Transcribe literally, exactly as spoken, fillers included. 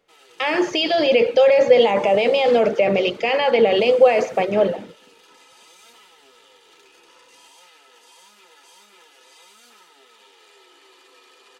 Han sido directores de la Academia Norteamericana de la Lengua Española.